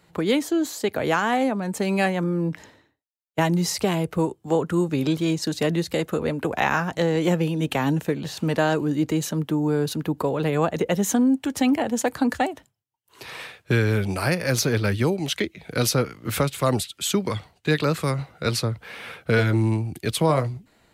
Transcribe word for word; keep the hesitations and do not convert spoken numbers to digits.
på Jesus, ikke, og jeg, og man tænker, jamen, jeg er nysgerrig på, hvor du vil, Jesus. Jeg er nysgerrig på, hvem du er. Jeg vil egentlig gerne følges med dig ud i det, som du, som du går og laver. Er det, er det sådan, du tænker? Er det så konkret? Øh, nej, altså, eller jo, måske. Altså, først og fremmest super. Det er jeg glad for. Altså, øhm, jeg tror,